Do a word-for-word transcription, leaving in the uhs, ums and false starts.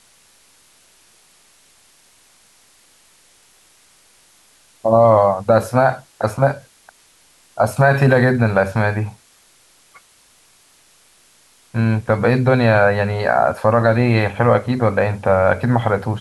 اه، ده اسماء اسماء اسماء تقيلة جدا الاسماء دي. امم طب ايه الدنيا يعني اتفرج عليه حلو اكيد ولا إيه؟ انت اكيد ما حرقتوش.